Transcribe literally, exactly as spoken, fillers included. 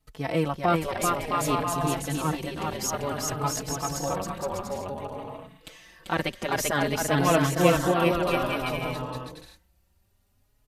Ja Eila Patjaisen artikkelissa vuodessa kaksituhattakolme. Artikkelissa on molemmat